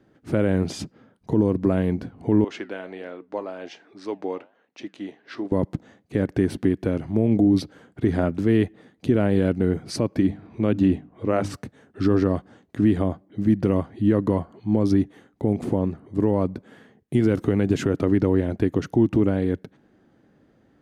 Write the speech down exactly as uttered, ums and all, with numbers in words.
Ferenc, Colorblind, Hollósi Dániel, Balázs, Zobor, Csiki, Suvap, Kertész Péter, Mongúz, Richard V, Király Ernő, Szati, Nagyi, Rask, Zsozsa, Kviha, Vidra, Jaga, Mazi, Kongfan, Vroad, Inzertkönyv Egyesület a videójátékos kultúráért,